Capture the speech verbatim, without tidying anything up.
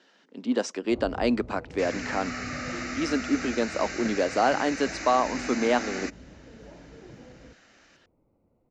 in die das Gerät dann eingepackt werden kann. Die sind übrigens auch universal einsetzbar und für mehrere